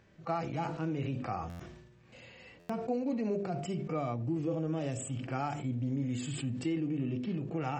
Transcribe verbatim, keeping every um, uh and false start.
ya Amerika. Na Congo démocratique, gouvernement ya sika ibimi lisusu te lobi loleki lokola